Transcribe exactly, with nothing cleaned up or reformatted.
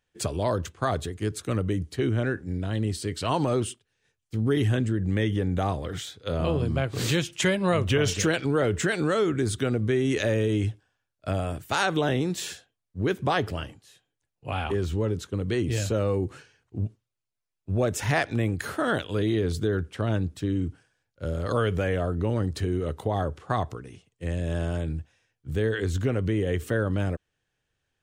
It's a large project. It's going to be two hundred ninety-six, almost three hundred million dollars. Um, Holy mackerel. Just Trenton Road. Just project. Trenton Road. Trenton Road is going to be a uh, five lanes with bike lanes. Wow. Is what it's going to be. Yeah. So w- what's happening currently is they're trying to, uh, or they are going to acquire property. And there is going to be a fair amount of